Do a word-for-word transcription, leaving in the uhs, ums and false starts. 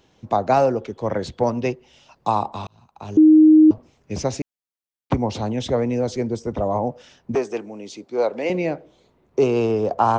pagado lo que corresponde a, a, a la, es así. En los últimos años se ha venido haciendo este trabajo desde el municipio de Armenia. Eh, ha